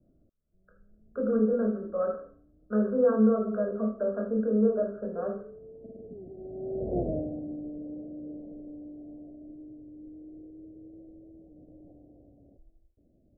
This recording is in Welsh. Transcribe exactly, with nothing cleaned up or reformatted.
Dydw i ddim yn gwybod. Mae'n rhy anodd i gael popeth at ei gilydd ers llynedd.